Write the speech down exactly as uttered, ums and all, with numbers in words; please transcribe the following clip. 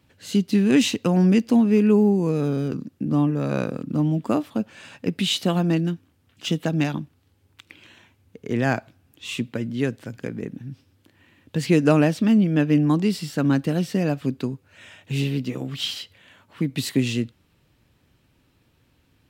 Si tu veux, je, on met ton vélo euh, dans, le, dans mon coffre et puis je te ramène chez ta mère. Et là, je suis pas idiote hein, quand même. Parce que dans la semaine, il m'avait demandé si ça m'intéressait la photo. Et j'avais dit oui, oui, puisque j'ai